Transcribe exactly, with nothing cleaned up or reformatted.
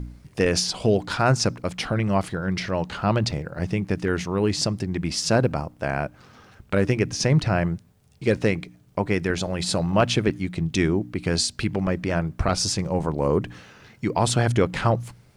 this whole concept of turning off your internal commentator. I think that there's really something to be said about that. But I think at the same time, you got to think, okay, there's only so much of it you can do because people might be on processing overload. You also have to account